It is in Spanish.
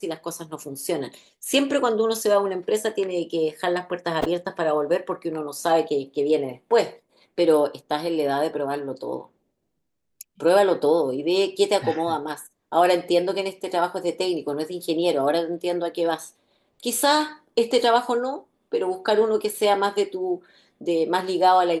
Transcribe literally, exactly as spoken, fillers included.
si las cosas no funcionan. Siempre cuando uno se va a una empresa tiene que dejar las puertas abiertas para volver porque uno no sabe qué, qué viene después, pero estás en la edad de probarlo todo. Pruébalo todo y ve qué te acomoda más. Ahora entiendo que en este trabajo es de técnico, no es de ingeniero, ahora entiendo a qué vas. Quizás este trabajo no, pero buscar uno que sea más de tu, de más ligado a la